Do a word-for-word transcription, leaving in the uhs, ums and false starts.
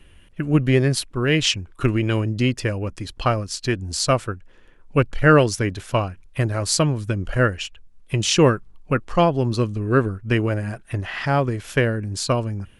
It would be an inspiration could we know in detail what these pilots did and suffered, what perils they defied, and how some of them perished. In short, what problems of the river they went at and how they fared in solving them.